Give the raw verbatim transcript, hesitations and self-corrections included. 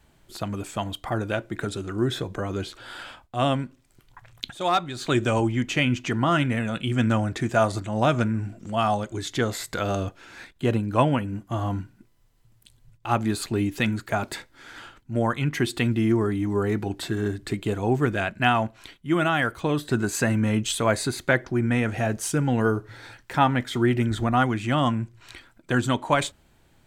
some of the films part of that because of the Russo brothers. Um, so obviously, though, you changed your mind, and even though in two thousand eleven, while it was just uh, getting going, um, obviously things got more interesting to you, or you were able to to get over that. Now, you and I are close to the same age, so I suspect we may have had similar comics readings when I was young. There's no question